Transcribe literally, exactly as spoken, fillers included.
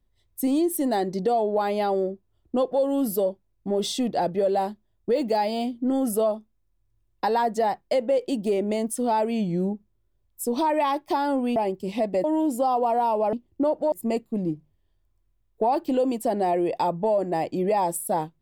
tinye isi na ndịda ọwụwa anyanwụ n'okporo ụzọ Moshood Abiola wee ganye n'ụzọ Alaja ebe ị ga-eme ntụgharị U tụgharịa aka nri nke Hebbet okporo ụzọ awara awara n'okporo Mekuli kwụọ kilomita narị abụọ na iri asaa